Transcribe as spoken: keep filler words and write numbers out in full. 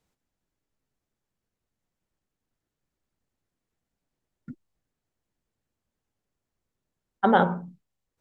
Hammer.